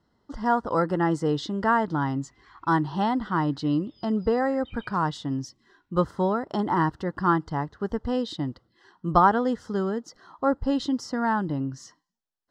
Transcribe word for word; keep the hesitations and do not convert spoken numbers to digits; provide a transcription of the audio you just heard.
World Health Organization guidelines on hand hygiene and barrier precautions before and after contact with a patient, bodily fluids, or patient surroundings.